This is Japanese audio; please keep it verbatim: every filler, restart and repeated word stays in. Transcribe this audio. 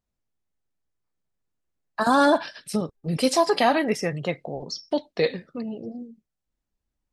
ああ、そう、抜けちゃう時あるんですよね、結構。スポって。うん